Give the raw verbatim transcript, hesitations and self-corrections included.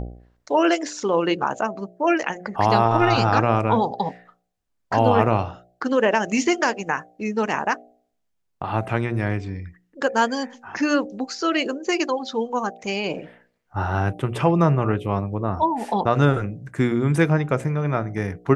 Falling Slowly 맞아? 무슨 Falling 아니 그- 그냥 아, Falling인가? 알아, 어, 알아. 어. 그 어, 노래 알아. 그 노래랑 네 생각이 나. 이 노래 알아? 아, 당연히 알지. 그러니까 나는 그 목소리 음색이 너무 좋은 것 같아. 아, 좀 차분한 노래를 어, 좋아하는구나. 어. 나는 그 음색 하니까 생각나는 게